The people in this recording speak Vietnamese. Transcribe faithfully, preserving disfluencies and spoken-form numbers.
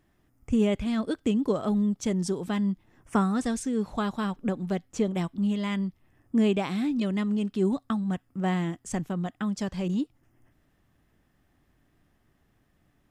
Thì theo ước tính của ông Trần Dụ Văn, Phó giáo sư khoa khoa học động vật trường Đại học Nghi Lan, người đã nhiều năm nghiên cứu ong mật và sản phẩm mật ong cho thấy